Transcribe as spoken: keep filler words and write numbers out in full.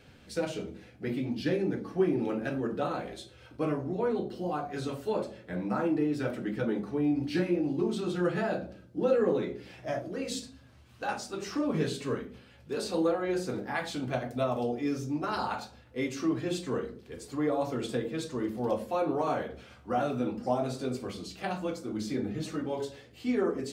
succession, making Jane the queen when Edward dies. But a royal plot is afoot, and nine days after becoming queen, Jane loses her head. Literally. At least, that's the true history. This hilarious and action-packed novel is not a true history. Its three authors take history for a fun ride. Rather than Protestants versus Catholics that we see in the history books, here it's